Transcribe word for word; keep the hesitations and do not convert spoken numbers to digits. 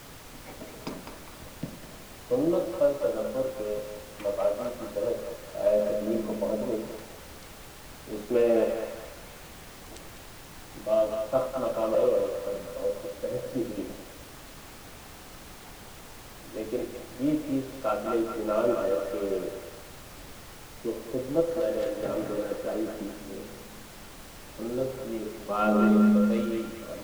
सुन्नत का तदब्बर के मकासद की तरफ आयत करीम को पढ़ने इसमें बाद सख्त मकाम है और बहुत कुछ बहस भी की, लेकिन ये चीज काबिल इत्मीनान है कि जो खिदमत मैंने अंजाम देना चाहिए थी सुन्नत की बात बताई